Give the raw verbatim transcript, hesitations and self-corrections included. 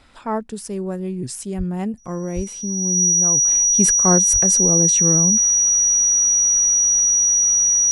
Hard to say whether you see a man or raise him when you know his cards as well as your own.